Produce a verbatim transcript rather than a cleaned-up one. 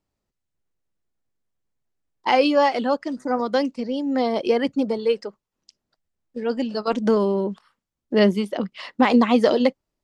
ايوه، اللي هو كان في رمضان كريم، آه، يا ريتني بليته. الراجل ده برضو لذيذ قوي. مع ان عايزه اقول لك